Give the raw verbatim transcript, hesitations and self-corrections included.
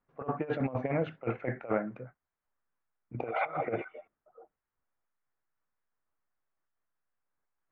propias emociones perfectamente. Interesante.